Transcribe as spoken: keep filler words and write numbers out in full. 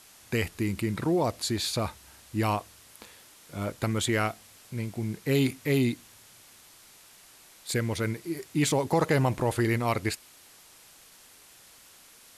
tehtiinkin Ruotsissa ja tämmöisiä niin kuin ei, ei semmoisen iso, korkeimman profiilin artistin